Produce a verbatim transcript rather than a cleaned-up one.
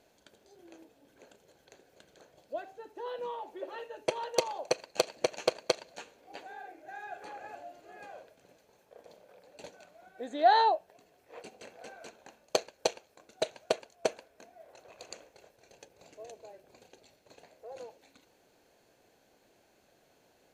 Watch the tunnel! Behind the tunnel! Is he out?